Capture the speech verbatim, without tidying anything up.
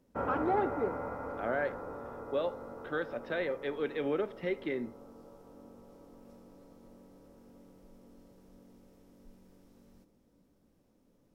Anointed. All right. Well, Chris, I tell you, it would it would have taken